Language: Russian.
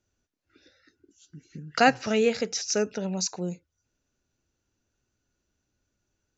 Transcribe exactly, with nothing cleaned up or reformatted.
как проехать в центр москвы